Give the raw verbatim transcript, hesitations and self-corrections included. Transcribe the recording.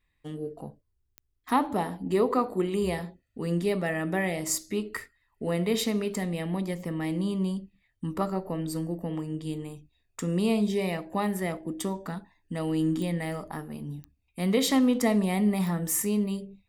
mzunguko. Hapa geuka kulia uingie barabara ya Speke, uendeshe mita mia moja themanini mpaka kwa mzunguko mwingine. Tumia njia ya kwanza ya kutoka na uingie Nile Avenue. Endesha mita mia nne hamsini